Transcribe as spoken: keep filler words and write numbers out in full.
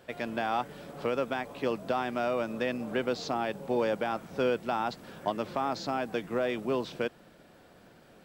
Second now, further back Kildimo and then Riverside Boy about third last. On the far side, the grey Wilsford.